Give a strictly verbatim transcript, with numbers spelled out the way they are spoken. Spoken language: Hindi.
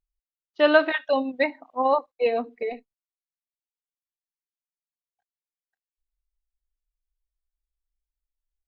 चलो फिर तुम भी। Okay okay.